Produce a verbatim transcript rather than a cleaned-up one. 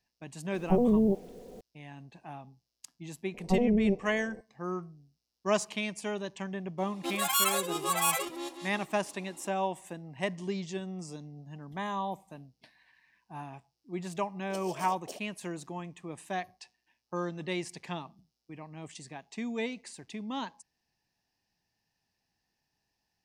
But just know that I'm humbled. And um, you just be continue to be in prayer. Her breast cancer that turned into bone cancer that is now manifesting itself, and head lesions and in her mouth. And uh, we just don't know how the cancer is going to affect her in the days to come. We don't know if she's got two weeks or two months.